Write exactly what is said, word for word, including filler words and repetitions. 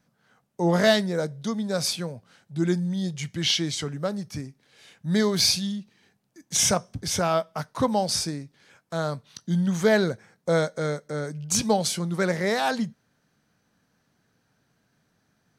au règne et à la domination de l'ennemi et du péché sur l'humanité, mais aussi ça, ça a commencé un, une nouvelle euh, euh, euh, dimension, une nouvelle réalité